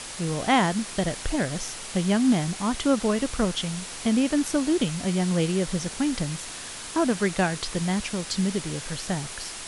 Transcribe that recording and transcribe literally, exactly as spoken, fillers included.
We will add that at Paris a young man ought to avoid approaching and even saluting a young lady of his acquaintance out of regard to the natural timidity of her sex.